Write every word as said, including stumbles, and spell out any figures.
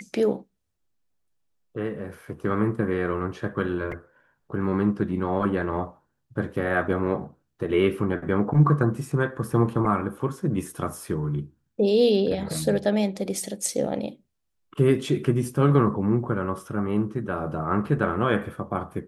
più. E effettivamente è vero, non c'è quel, quel momento di noia, no? Perché abbiamo telefoni, abbiamo comunque tantissime, possiamo chiamarle forse distrazioni, Sì, ehm, assolutamente distrazioni. che, ci- che distolgono comunque la nostra mente da- da- anche dalla noia che fa parte